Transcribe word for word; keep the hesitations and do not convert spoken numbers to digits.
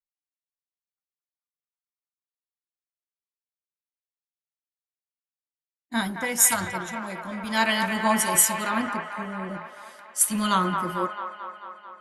Ah, interessante, diciamo che combinare le due cose è sicuramente più stimolante, forse.